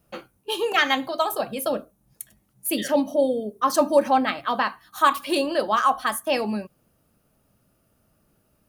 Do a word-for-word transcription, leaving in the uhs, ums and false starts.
งานนั้นกูต้องสวยที่สุดสีชมพูเอาชมพูโทนไหนเอาแบบฮอตพิงค์หรือว่าเอาพาสเทลมึง